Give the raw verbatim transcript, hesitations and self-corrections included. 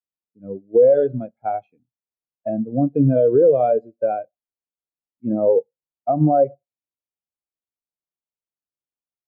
You know, where is my passion? And the one thing that I realized is that, you know, I'm like,